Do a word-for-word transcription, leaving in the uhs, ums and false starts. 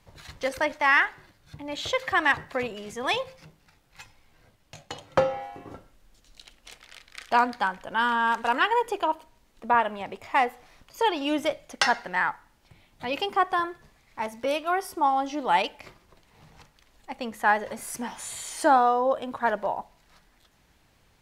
just like that, and it should come out pretty easily. Dun, dun, dun, dun. But I'm not going to take off the bottom yet because I'm just going to use it to cut them out. Now you can cut them as big or as small as you like. I think size, it smells so incredible.